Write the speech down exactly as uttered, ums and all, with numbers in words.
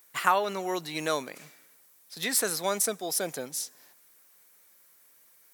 how in the world do you know me? So Jesus says this one simple sentence.